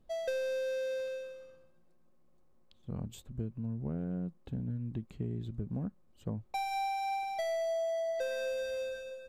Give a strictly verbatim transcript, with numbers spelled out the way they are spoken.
So just a bit more wet, and then decays a bit more. So